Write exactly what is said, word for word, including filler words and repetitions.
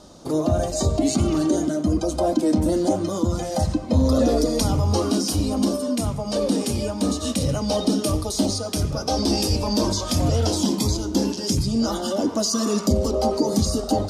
Y si mañana vuelvas pa' que te enamores. Cuando tomábamos, lo hacíamos, fumábamos, veíamos. Éramos dos locos sin saber para dónde íbamos. Era su cosa del destino. Al pasar el tiempo tú cogiste tu